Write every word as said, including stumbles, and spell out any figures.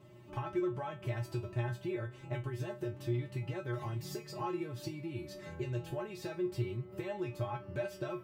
popular broadcasts of the past year and present them to you together on six audio C Ds in the twenty seventeen Family Talk Best of